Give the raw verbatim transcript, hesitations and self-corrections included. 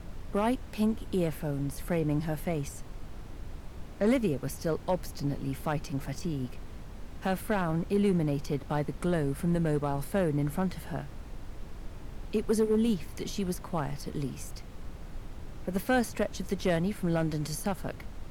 bright pink earphones framing her face. Olivia was still obstinately fighting fatigue, her frown illuminated by the glow from the mobile phone in front of her. It was a relief that she was quiet at least. For the first stretch of the journey from London to Suffolk,